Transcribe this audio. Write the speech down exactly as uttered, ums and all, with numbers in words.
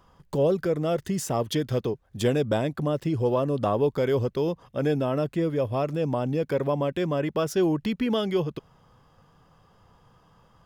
Call કરનારથી સાવચેત હતો, જેણે બેંકમાંથી હોવાનો દાવો કર્યો હતો અને નાણાકીય વ્યવહારને માન્ય કરવા માટે મારી પાસે ઓ ટી પી માંગ્યો હતો.